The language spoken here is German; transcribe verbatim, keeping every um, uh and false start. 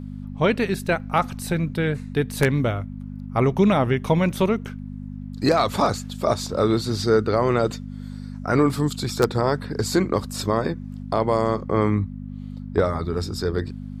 Heute ist der achtzehnte Dezember. Hallo Gunnar, willkommen zurück. Ja, fast, fast. Also es ist äh, dreihunderteinundfünfzigster Tag. Es sind noch zwei, aber ähm, ja, also das ist ja wirklich